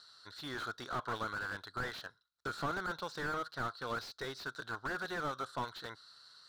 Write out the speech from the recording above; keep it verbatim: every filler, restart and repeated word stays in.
confused with the upper limit of integration. The fundamental theorem of calculus states that the derivative of the function